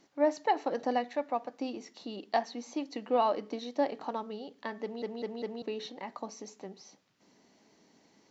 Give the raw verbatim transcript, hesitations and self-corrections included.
Respect for intellectual property is key as we seek to grow our digital economy and the innovation ecosystems.